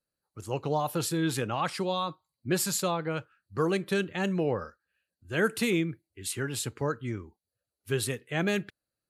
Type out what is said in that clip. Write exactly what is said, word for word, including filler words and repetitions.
With local offices in Oshawa, Mississauga, Burlington, and more, their team is here to support you. Visit M N P